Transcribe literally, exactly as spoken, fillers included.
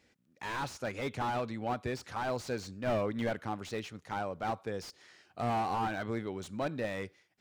asked, like, hey, Kyle, do you want this? Kyle says no, and you had a conversation with Kyle about this uh, on, I believe it was Monday,